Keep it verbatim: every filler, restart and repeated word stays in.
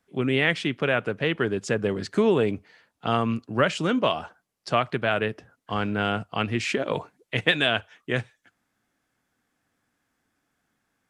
when we actually put out the paper that said there was cooling, um, Rush Limbaugh talked about it on uh, on his show. And uh, yeah.